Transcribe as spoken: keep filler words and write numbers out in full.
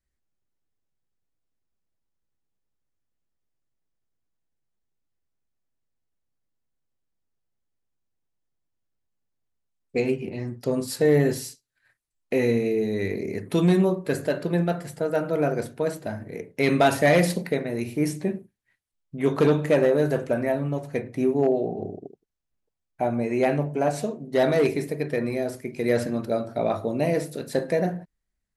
Ok, entonces eh, tú mismo te está, tú misma te estás dando la respuesta. Eh, en base a eso que me dijiste, yo creo que debes de planear un objetivo a mediano plazo. Ya me dijiste que tenías, que querías encontrar un trabajo honesto, etcétera.